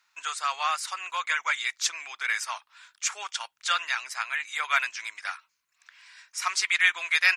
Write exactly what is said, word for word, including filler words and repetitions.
조사와 선거 결과 예측 모델에서 초접전 양상을 이어가는 중입니다. 삼십일 일 공개된